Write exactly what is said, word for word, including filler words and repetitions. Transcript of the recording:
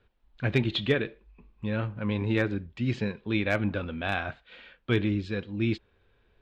I think he should get it. You know, I mean, he has a decent lead. I haven't done the math, but he's at least